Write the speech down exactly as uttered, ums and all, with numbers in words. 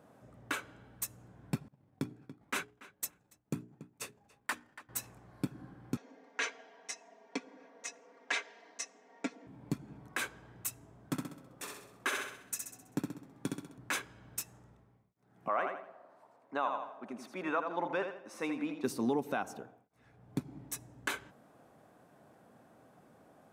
All right? Now, we can speed it up a little bit, the same beat, just a little faster.